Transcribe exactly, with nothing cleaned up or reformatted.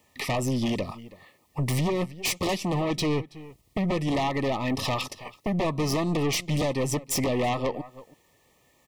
quasi jeder. Und wir sprechen heute über die Lage der Eintracht, über besondere Spieler der siebziger Jahre